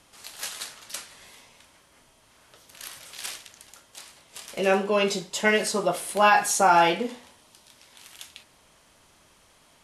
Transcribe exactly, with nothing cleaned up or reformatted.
And I'm going to turn it so the flat side